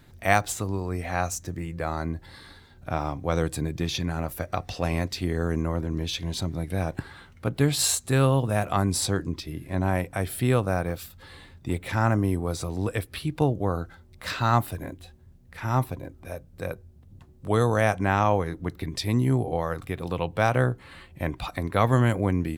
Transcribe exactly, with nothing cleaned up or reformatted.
absolutely has to be done, uh, whether it's an addition on a, a plant here in northern Michigan or something like that. But there's still that uncertainty. And I, I feel that if the economy was, a, if people were confident, confident that, that where we're at now it would continue or get a little better, and and government wouldn't be